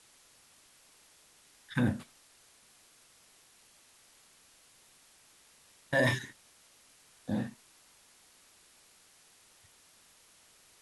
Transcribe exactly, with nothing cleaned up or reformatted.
Eh, eh, eh.